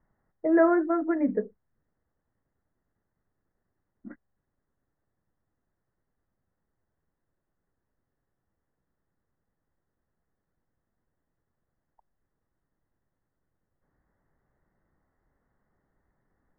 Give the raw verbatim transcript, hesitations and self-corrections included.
El lobo es más bonito.